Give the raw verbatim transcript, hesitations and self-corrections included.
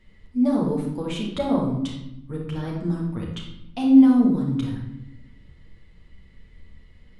"No, of course you don't," replied Margaret, "and no wonder."